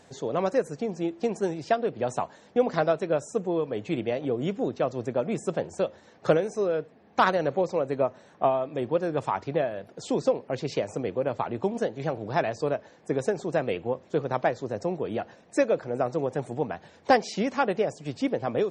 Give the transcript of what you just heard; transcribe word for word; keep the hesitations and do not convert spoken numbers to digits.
数。那么这次竞争竞争力相对比较少，因为我们看到这个四部美剧里边有一部叫做这个《律师粉色》，可能是大量的播送了这个呃美国的这个法庭的诉讼，而且显示美国的法律公正，就像古开来说的，这个胜诉在美国，最后他败诉在中国一样，这个可能让中国政府不满。但其他的电视剧基本上没有